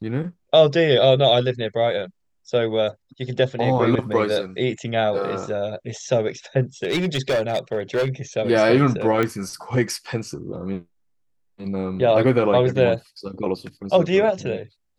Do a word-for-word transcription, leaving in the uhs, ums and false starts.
You know? Oh, do you? Oh no, I live near Brighton, so uh, you can definitely Oh, I agree with love me that Brighton. eating out is Yeah. uh is so expensive. Even just going out for a drink is so Yeah, even expensive. Brighton's quite expensive. I mean, and, um, Yeah, I I, go there I like was every month there. because I've got lots of friends Oh, that do you go. Yeah. actually?